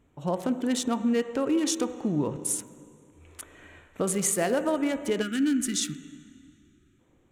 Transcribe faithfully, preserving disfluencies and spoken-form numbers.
Hoffentlich noch nicht, da ist doch kurz. Für sich selber wird jeder sich